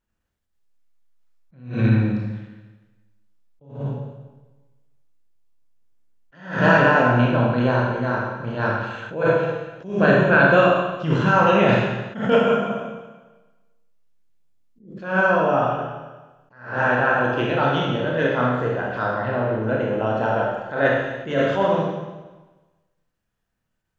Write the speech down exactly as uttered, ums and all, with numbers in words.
อืมโอ้อ่าได้ได้วันนี้เอาไม่ยากไม่ยากไม่ยากโอ้ยพูดไปพูดมาก็หิวข้าวแล้วเนี่ยหิวข้าวอ่ะอ่าได้ได้โอเคงั้นเอางี้เดี๋ยวถ้าเธอทำเสร็จอะถ่ายมาให้เราดูแล้วเดี๋ยวเราจะแบบอะไรเตรียมเข้าโรง